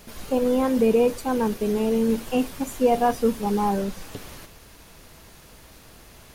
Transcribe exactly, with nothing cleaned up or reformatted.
Tenían derecho a mantener en esta sierra sus ganados.